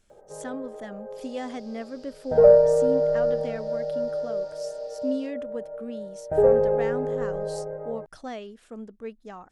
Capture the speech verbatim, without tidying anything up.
Some of them Thea had never before seen out of their working clothes, smeared with grease from the roundhouse or clay from the brickyard.